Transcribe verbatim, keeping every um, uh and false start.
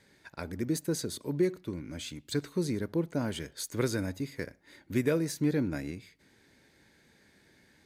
A kdybyste se z objektu naší předchozí reportáže z Tvrze na Tiché vydali směrem na jih,